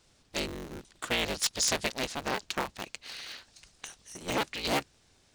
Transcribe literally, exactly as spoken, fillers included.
been created specifically for that topic. You have to, you have